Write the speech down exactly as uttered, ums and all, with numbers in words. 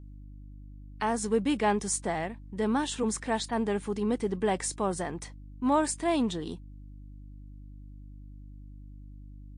As we began to stare, the mushrooms crushed underfoot emitted black spores and, more strangely,